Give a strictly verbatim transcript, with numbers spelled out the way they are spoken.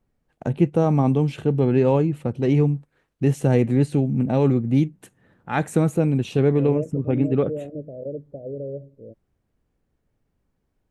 اكيد طبعا ما عندهمش خبره بالاي اي، فتلاقيهم لسه هيدرسوا من اول وجديد، عكس مثلا الشباب اللي هو لسه وبرضه في متخرجين ناس دلوقتي. يعني اتعورت تعويرة وحشة.